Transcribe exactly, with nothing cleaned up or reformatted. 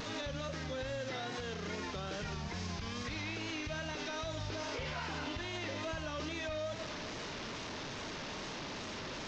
que nos pueda derrotar. ¡Viva la causa! ¡Viva! ¡Viva la unión!